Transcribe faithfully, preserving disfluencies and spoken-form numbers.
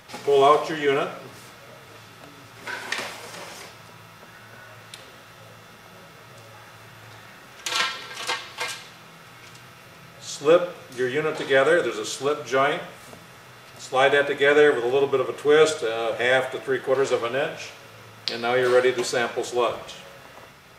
Pull out your unit. Slip your unit together. There's a slip joint. Slide that together with a little bit of a twist, uh, half to three quarters of an inch, and now you're ready to sample sludge.